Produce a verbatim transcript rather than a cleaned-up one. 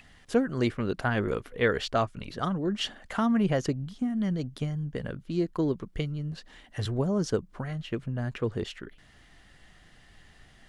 Certainly from the time of Aristophanes onwards, comedy has again and again been a vehicle of opinions as well as a branch of natural history.